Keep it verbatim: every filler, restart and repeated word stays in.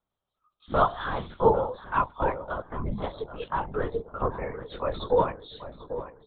Most high schools are part of the Mississippi Athletic Programs for sports.